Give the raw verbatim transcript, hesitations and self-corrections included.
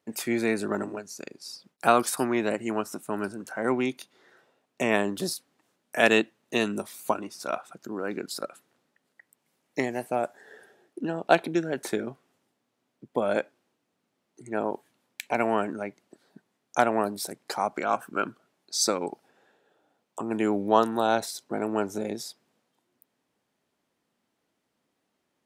and Tuesdays are run on Wednesdays. Alex told me that he wants to film his entire week and just edit in the funny stuff, like the really good stuff. And I thought, you know, I could do that too, but, you know, I don't want to, like, I don't want to just, like, copy off of him. So, I'm going to do one last run on Wednesdays.